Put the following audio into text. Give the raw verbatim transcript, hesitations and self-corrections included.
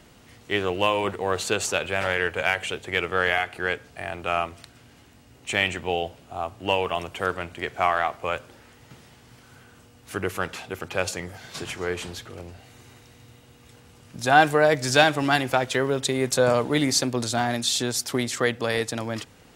either load or assist that generator to actually to get a very accurate and um, changeable uh, load on the turbine to get power output for different different testing situations. Go ahead. Design for X, design for manufacturability. It's a really simple design. It's just three straight blades and a winch.